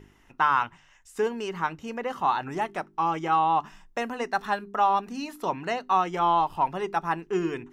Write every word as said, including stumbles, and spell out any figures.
ต่างๆซึ่งมีทั้งที่ไม่ได้ขออนุญาตกับอย.เป็นผลิตภัณฑ์ปลอมที่สวมเลขอย.ของผลิตภัณฑ์อื่น